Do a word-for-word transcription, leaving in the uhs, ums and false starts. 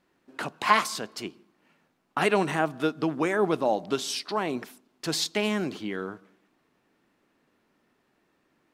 capacity. I don't have the, the wherewithal, the strength to stand here